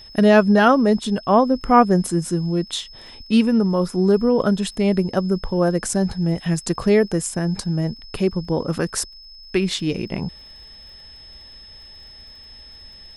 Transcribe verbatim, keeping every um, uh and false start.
And I have now mentioned all the provinces in which even the most liberal understanding of the poetic sentiment has declared this sentiment capable of expatiating.